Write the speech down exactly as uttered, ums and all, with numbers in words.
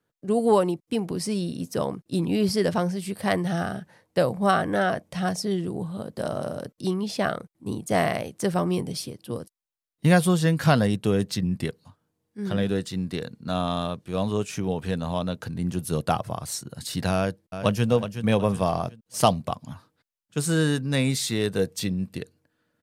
如果你并不是以一种隐喻式的方式去看它的话，那它是如何的影响你在这方面的写作？应该说先看了一堆经典嘛，嗯、看了一堆经典。那比方说驱魔片的话，那肯定就只有大法师、啊、其他完全都没有办法上榜啊。就是那一些的经典，